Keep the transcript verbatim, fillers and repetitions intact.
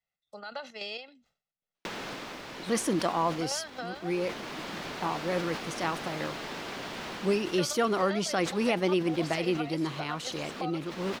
Tipo, nada a ver. Listen to all this uh-huh. re uh, rhetoric that's out there. We, it's still in the early stage. We haven't even debated it in the House yet, and it,